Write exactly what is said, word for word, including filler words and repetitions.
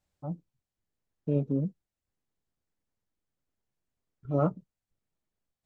हाँ। हम्म हम्म। हाँ।